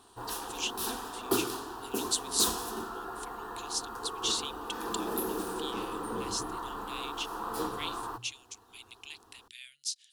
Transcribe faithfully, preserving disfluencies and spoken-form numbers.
Visions of the future had lost with some of the non-feral customs which seemed to be token of fear lest in old age grateful children may neglect their parents